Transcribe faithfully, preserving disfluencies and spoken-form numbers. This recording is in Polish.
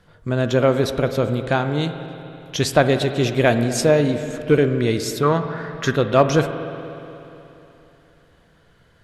menedżerowie z pracownikami, czy stawiać jakieś granice i w którym miejscu, czy to dobrze